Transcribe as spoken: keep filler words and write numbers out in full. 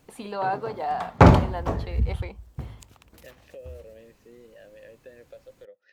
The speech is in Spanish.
Si lo hago ya en la noche, F. Ya puedo dormir, sí, a mí, a mí también me pasa, pero